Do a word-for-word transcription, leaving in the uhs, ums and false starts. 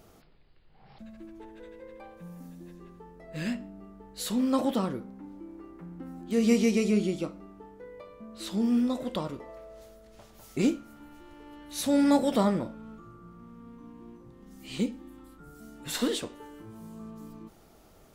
え、そんなことある？いやいやいやいやいやいやいや、そんなことある？え？そんなことあんの？え？嘘でしょ？